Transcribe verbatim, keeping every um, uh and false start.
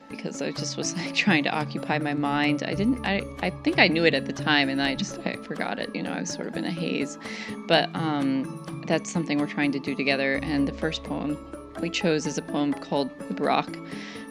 because I just was like trying to occupy my mind. I didn't, I, I think I knew it at the time and I just, I forgot it, you know, I was sort of in a haze, but um, that's something we're trying to do together. And the first poem we chose is a poem called The Brock,